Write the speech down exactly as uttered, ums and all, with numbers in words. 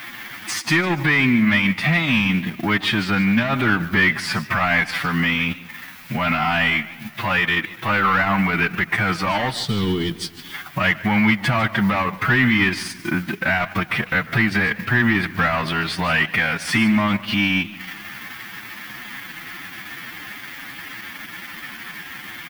still being maintained, which is another big surprise for me when I played it, played around with it, because also it's like when we talked about previous applica previous browsers like uh, SeaMonkey,